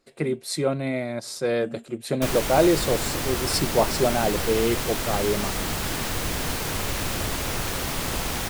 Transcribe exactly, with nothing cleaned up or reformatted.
descripciones, eh, descripciones locales o situacionales de época y demás.